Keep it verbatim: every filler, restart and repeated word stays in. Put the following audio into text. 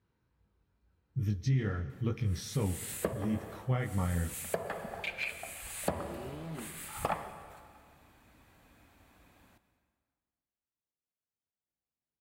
The deer, looking soaked, leave Quagmire.